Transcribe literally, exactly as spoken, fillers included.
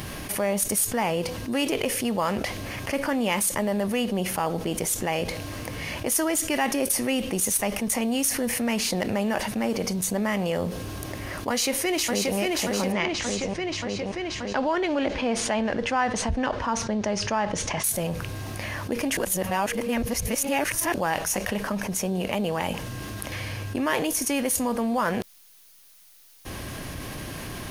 software is displayed. Read it if you want, click on yes, and then the README file will be displayed. It's always a good idea to read these as they contain useful information that may not have made it into the manual. Once you're finished reading it, click on next. A warning will appear saying that the drivers have not passed Windows drivers testing. We can try the work, so click on continue anyway. You might need to do this more than once.